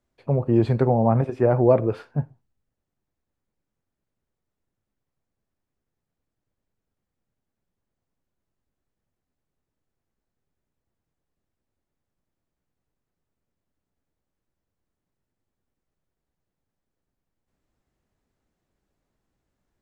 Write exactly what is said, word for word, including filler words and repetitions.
Como que yo siento como más necesidad de jugarlos.